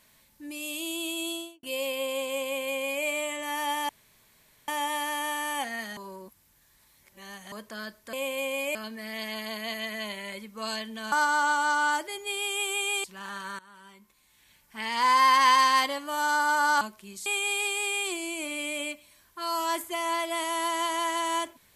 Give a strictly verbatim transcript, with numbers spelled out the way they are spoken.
Miguel Otate Amej Banadni Slán Herva Kisi a szelet